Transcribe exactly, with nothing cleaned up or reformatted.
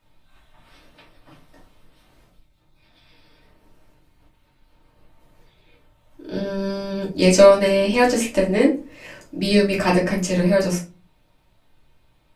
음, 예전에 헤어졌을 때는 미움이 가득한 채로 헤어졌어.